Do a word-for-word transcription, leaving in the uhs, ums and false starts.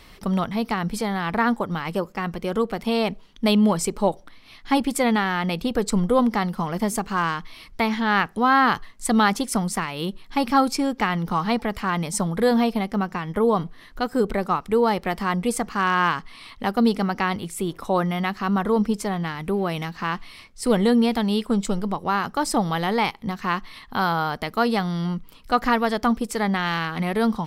กำหนดให้การพิจารณาร่างกฎหมายเกี่ยวกับการปฏิรูปประเทศในหมวดสิบหกให้พิจารณาในที่ประชุมร่วมกันของรัฐสภาแต่หากว่าสมาชิกสงสัยให้เข้าชื่อกันขอให้ประธานเนี่ยส่งเรื่องให้คณะกรรมการร่วมก็คือประกอบด้วยประธานวุฒิสภาแล้วก็มีกรรมการอีกสี่คนนะคะมาร่วมพิจารณาด้วยนะคะส่วนเรื่องนี้ตอนนี้คุณชวนก็บอกว่าก็ส่งมาแล้วแหละนะคะเอ่อแต่ก็ยังก็คาดว่าจะต้องพิจารณาในเรื่องของ